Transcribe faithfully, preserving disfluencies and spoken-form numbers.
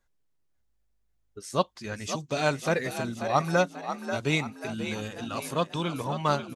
بالظبط. يعني شوف بقى الفرق في المعامله ما بين ال- الافراد دول اللي هم